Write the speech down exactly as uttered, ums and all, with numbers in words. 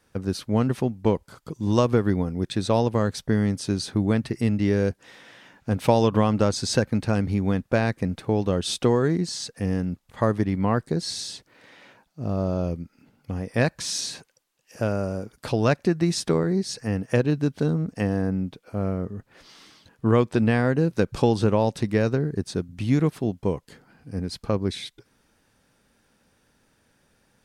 of this wonderful book, Love Everyone, which is all of our experiences who went to India and followed Ram Dass the second time he went back and told our stories, and Parvati Marcus, uh, my ex, uh, collected these stories and edited them and uh, wrote the narrative that pulls it all together. It's a beautiful book, and it's published